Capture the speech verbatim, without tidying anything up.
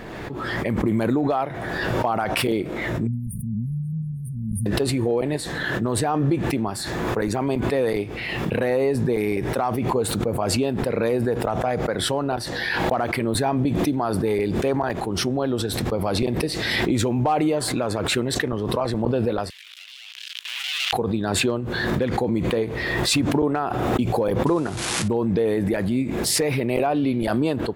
En primer lugar, para que y jóvenes no sean víctimas precisamente de redes de tráfico de estupefacientes, redes de trata de personas, para que no sean víctimas del tema de consumo de los estupefacientes, y son varias las acciones que nosotros hacemos desde la coordinación del comité CIPRUNA y CODEPRUNA, donde desde allí se genera el lineamiento.